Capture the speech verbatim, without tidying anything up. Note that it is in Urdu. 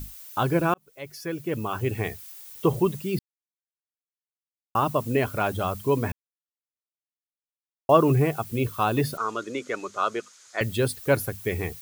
اگر آپ ایکسل کے ماہر ہیں تو خود کی آپ اپنے اخراجات کو محدود اور انہیں اپنی خالص آمدنی کے مطابق ایڈجسٹ کر سکتے ہیں۔